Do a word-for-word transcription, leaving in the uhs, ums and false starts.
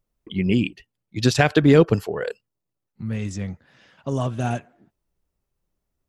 you need. You just have to be open for it. Amazing. I love that.